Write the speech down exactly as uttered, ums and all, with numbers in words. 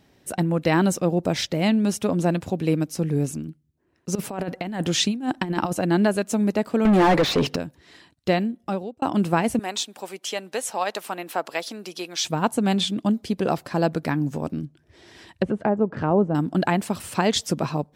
ein modernes Europa stellen müsste, um seine Probleme zu lösen. So fordert Anna Dushime eine Auseinandersetzung mit der Kolonialgeschichte. Denn Europa und weiße Menschen profitieren bis heute von den Verbrechen, die gegen schwarze Menschen und People of Color begangen wurden. Es ist also grausam und einfach falsch zu behaupten,